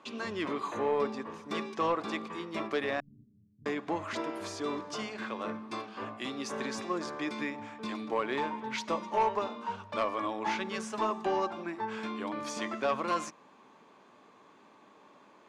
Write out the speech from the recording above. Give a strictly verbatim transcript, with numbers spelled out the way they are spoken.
не выходит ни тортик и ни прям. Дай бог, чтоб все утихло и не стряслось беды. Тем более, что оба давно уж не свободны, и он всегда в разъеме.